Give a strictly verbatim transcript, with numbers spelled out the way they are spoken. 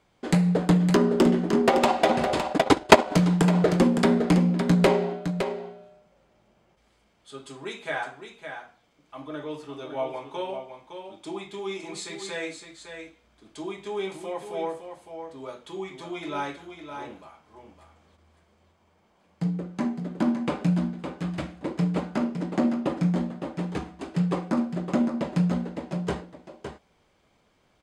So to recap, recap, I'm gonna go through the guaguancó, the tui tui in six eight, six eight, to tui tui in four four, to a tui tui like rumba.